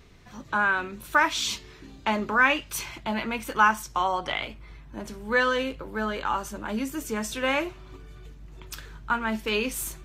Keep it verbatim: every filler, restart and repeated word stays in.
um, fresh and bright, and it makes it last all day. That's really, really awesome. I used this yesterday on my face